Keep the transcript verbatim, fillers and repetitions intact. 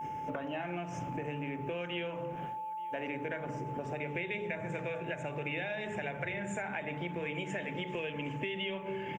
acompañarnos desde el directorio, la directora Rosario Pérez, gracias a todas las autoridades, a la prensa, al equipo de INISA, al equipo del Ministerio,